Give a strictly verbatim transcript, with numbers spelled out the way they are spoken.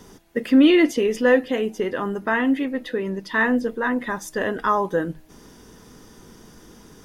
The community is located on the boundary between the towns of Lancaster and Alden.